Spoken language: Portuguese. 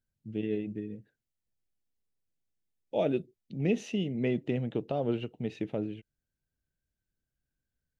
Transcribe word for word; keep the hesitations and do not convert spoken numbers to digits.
Ver aí de. Olha, nesse meio termo que eu tava, eu já comecei a fazer